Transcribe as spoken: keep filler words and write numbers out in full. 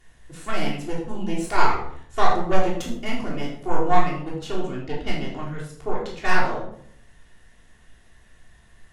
Friends with whom they stopped thought the weather too inclement for a woman with children dependent on her support to travel.